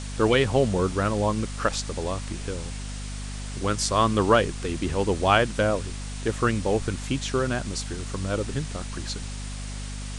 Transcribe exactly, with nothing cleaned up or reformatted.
Their way homeward ran along the crest of a lofty hill, whence on the right they beheld a wide valley, differing both in feature and atmosphere from that of the Hintock precinct.